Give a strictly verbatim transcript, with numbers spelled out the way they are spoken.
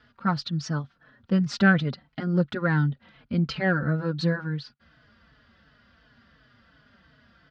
crossed himself, then started and looked around in terror of observers.